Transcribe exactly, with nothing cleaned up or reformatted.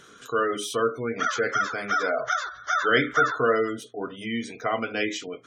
crows circling and checking things out. Great for crows or to use in combination with